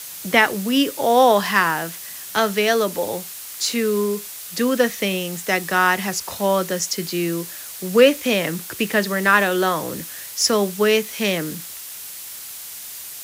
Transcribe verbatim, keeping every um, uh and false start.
that we all have available to do the things that God has called us to do with Him, because we're not alone. So with Him.